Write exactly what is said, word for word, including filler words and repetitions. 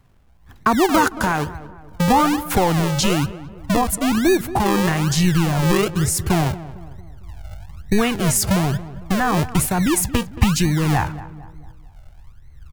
Abubakar born for Niger, but he move come Nigeria where he small. When he small, now he sabi speak pidgin wella.